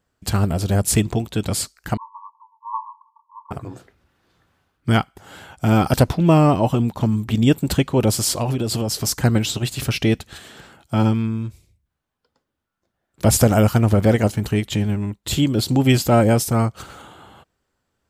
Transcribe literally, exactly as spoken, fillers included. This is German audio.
getan. Also der hat zehn Punkte, das kann man. Ja. Äh, Atapuma auch im kombinierten Trikot, das ist auch wieder sowas, was kein Mensch so richtig versteht. Ähm, was dann Alejandro Valverde gerade für ihn trägt. Im Team ist Movistar erster.